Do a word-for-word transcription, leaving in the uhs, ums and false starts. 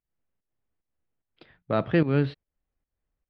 Bah après, ouais,